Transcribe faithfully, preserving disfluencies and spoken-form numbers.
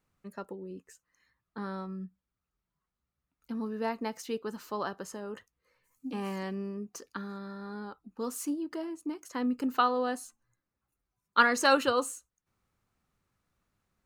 in a couple weeks. Um, and we'll be back next week with a full episode. Yes. And uh, we'll see you guys next time. You can follow us on our socials.